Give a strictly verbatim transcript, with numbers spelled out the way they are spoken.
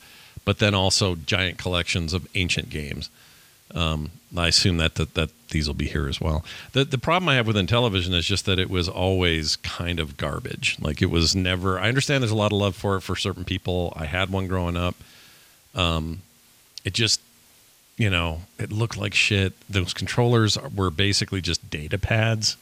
but then also giant collections of ancient games. Um, I assume that, that that these will be here as well. The the problem I have with Intellivision is just that it was always kind of garbage. Like it was never. I understand there's a lot of love for it for certain people. I had one growing up. Um, it just, you know, it looked like shit. Those controllers were basically just data pads.